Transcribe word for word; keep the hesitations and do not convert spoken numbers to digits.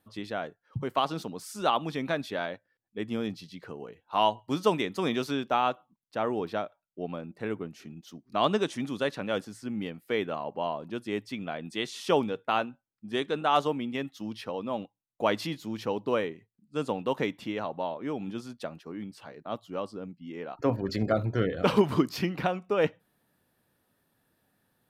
接下来会发生什么事啊？目前看起来雷霆有点岌岌可危。好，不是重点，重点就是大家加入我一下我们 Telegram 群组，然后那个群组再强调一次是免费的，好不好？你就直接进来，你直接秀你的单，你直接跟大家说明天足球那种拐气足球队那种都可以贴，好不好？因为我们就是讲求运彩，然后主要是 N B A 啦，豆腐金刚队啊，豆腐金刚队。